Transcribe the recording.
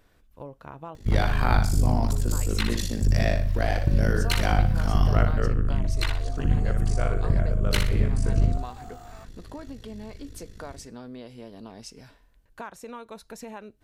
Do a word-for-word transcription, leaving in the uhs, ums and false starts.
Olkaa valmiita. Ja hot songs to submissions at rap nerd dot com. Rap Nerd streaming every Saturday at eleven a.m. Ei mahdu. Mutta kuitenkin he itse karsinoi miehiä ja naisia. Karsinoi, koska sehän